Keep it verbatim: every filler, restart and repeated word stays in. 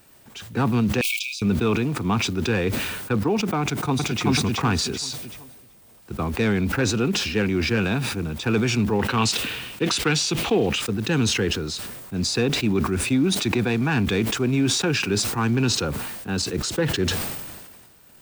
Government deputies in the building for much of the day have brought about a constitutional crisis. The Bulgarian president, Gheorghe Zhelev, in a television broadcast, expressed support for the demonstrators and said he would refuse to give a mandate to a new socialist prime minister, as expected.